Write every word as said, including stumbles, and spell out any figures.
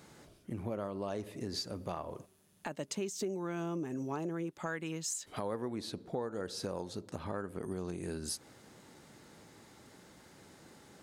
in what our life is about. At the tasting room and winery parties. However we support ourselves, at the heart of it really is